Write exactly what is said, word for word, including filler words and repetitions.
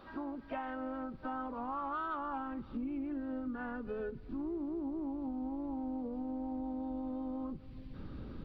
كالفراش المبثوث